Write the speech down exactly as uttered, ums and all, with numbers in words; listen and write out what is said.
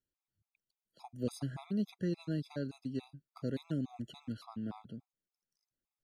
خب واسه همینه که پیدا نکرده دیگه. کارای ناممکن میخوان مردم.